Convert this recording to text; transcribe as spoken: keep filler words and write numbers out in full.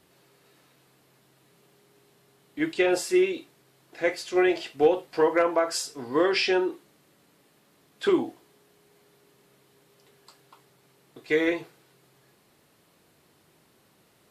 You can see Hextronic Boat Program Box version two. Okay.